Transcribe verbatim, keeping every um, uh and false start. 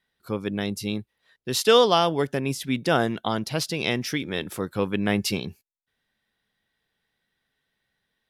COVID nineteen, there's still a lot of work that needs to be done on testing and treatment for COVID nineteen.